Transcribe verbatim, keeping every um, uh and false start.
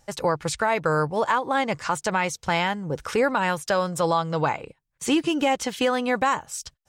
or prescriber will outline a customized plan with clear milestones along the way, so you can get to feeling your best.